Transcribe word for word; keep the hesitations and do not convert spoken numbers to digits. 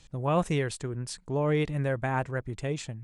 The wealthier students gloried in their bad reputation.